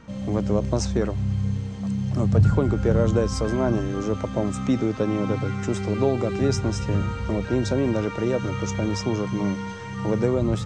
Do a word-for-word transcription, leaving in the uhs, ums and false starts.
в эту атмосферу. Вот потихоньку перерождается сознание, и уже потом впитывают они вот это чувство долга, ответственности. Вот, и им самим даже приятно, потому что они служат, ну, ВДВ носят